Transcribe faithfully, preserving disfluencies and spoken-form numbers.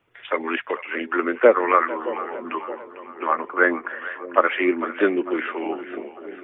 estamos dispostos a implementar ao largo do, do, do ano que ven para seguir mantendo pois o